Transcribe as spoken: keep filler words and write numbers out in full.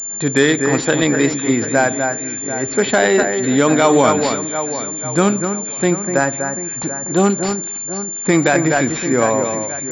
today concerning this is that, especially the younger ones, don't think that don't think that this is your